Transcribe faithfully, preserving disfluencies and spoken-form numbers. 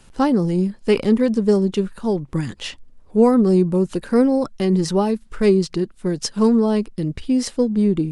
Finally, they entered the village of Cold Branch. Warmly, both the colonel and his wife praised it for its homelike and peaceful beauty.